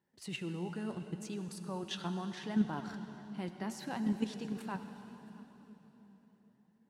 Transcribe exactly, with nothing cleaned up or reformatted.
Psychologe und Beziehungscoach Ramon Schlembach hält das für einen wichtigen Fakt.